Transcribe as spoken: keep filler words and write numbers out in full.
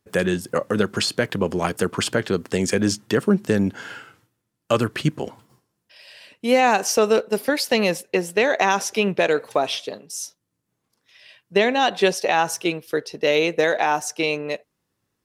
that is, or their perspective of life, their perspective of things that is different than other people? Yeah. So the, the first thing is, is they're asking better questions. They're not just asking for today. They're asking